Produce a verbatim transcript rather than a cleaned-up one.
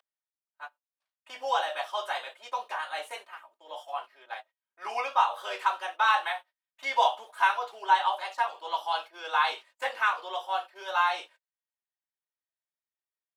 พี่พูดอะไรไปเข้าใจไหมพี่ต้องการอะไรเส้นทางของตัวละครคืออะไรรู้หรือเปล่าเคยทำกันบ้านไหมพี่บอกทุกครั้งว่า two line of action ของตัวละครคืออะไรเส้นทางของตัวละครคืออะไร